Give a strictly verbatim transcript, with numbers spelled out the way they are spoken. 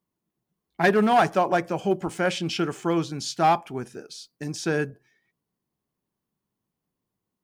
I don't know. I thought like the whole profession should have frozen, stopped with this and said,